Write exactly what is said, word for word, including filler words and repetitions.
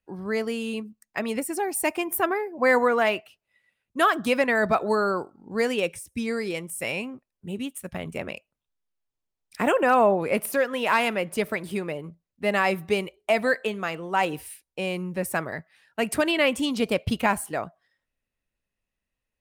really, I mean, this is our second summer where we're like, not giving her, but we're really experiencing, maybe it's the pandemic. I don't know. It's certainly, I am a different human than I've been ever in my life in the summer. Like twenty nineteen, j'étais Picasso là.